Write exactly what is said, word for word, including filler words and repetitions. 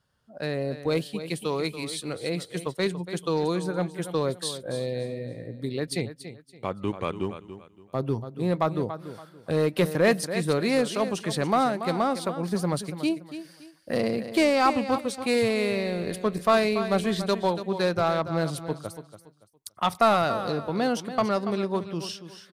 Ε, που έχει και στο, έχεις, έχεις και στο Facebook και στο Instagram και στο X, ε, Bill, έτσι. Παντού, παντού. Παντού, είναι παντού. Ε, και threads και ιστορίες, όπως και σε εμά και εμάς, ακολουθήστε μας και εκεί. Ε, και Apple Podcast και Spotify μας βρίσκεται όπου ακούτε τα αγαπημένα σας podcast. Αυτά επομένως, και πάμε να δούμε λίγο τους